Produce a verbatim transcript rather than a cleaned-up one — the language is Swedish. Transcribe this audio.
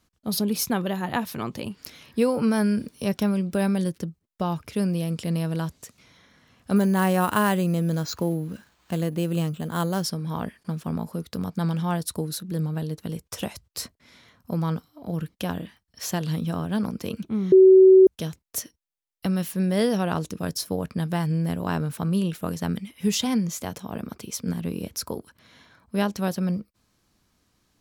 de som lyssnar vad det här är för någonting? Jo, men jag kan väl börja med lite bakgrund egentligen är väl att ja, men när jag är inne i mina skov, eller det är väl egentligen alla som har någon form av sjukdom, att när man har ett skov så blir man väldigt, väldigt trött. Och man orkar sällan göra någonting. Mm. Och att, ja, men för mig har det alltid varit svårt när vänner och även familj frågar så här, men hur känns det att ha reumatism när du är i ett skov? Och jag har alltid varit så här, men